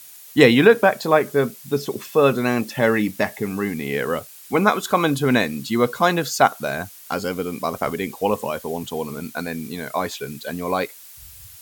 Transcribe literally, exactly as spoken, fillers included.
Yeah, you look back to like the, the sort of Ferdinand, Terry, Beckham, Rooney era. When that was coming to an end, you were kind of sat there, as evident by the fact we didn't qualify for one tournament, and then, you know, Iceland, and you're like,